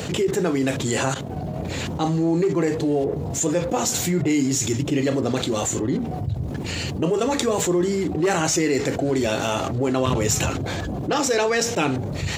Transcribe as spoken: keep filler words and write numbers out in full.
Kete na wina kieha amu nigoretwo for the past few days githikiriria muthamaki wa bururi na muthamaki wa bururi ni aracerete kuria mwena wa Western na acera Western